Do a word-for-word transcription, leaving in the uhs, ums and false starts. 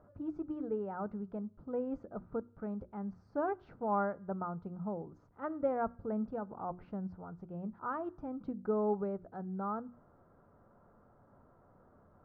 P C B layout, we can place a footprint and search for the mounting holes. And there are plenty of options once again. I tend to go with a non